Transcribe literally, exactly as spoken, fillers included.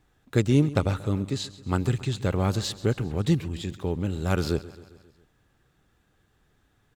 قدیم تباہ گٲمتِس مندر کِس دروازس پیٹھ وۄدنیہ روٗزِتھ گوٚو مےٚ لرزٕ۔